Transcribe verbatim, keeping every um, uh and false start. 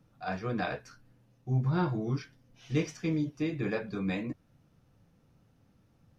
à jaunâtre ou brun rouge l'extrémité de l'abdomen.